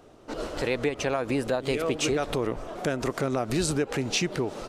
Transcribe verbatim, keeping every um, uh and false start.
Trebuie acel aviz dat explicit? E obligatoriu, pentru că la avizul de principiu